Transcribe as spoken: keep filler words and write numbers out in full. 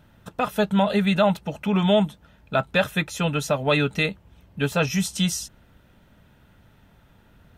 parfaitement évidente pour tout le monde la perfection de sa royauté, de sa justice.